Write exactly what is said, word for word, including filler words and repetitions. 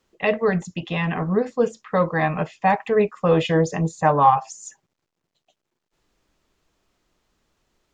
Edwards began a ruthless program of factory closures and sell-offs.